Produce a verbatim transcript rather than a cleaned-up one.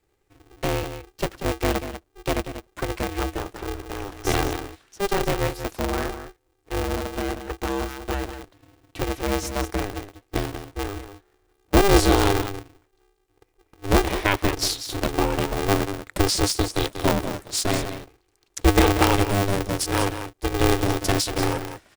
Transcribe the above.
they typically get a, get a, get a pretty good health outcome with that. So sometimes I reach the floor and a little bit above, but two to three is still good. What is, uh, what happens to the body when consistency over, say, you've got a bodybuilder that's not the new testosterone,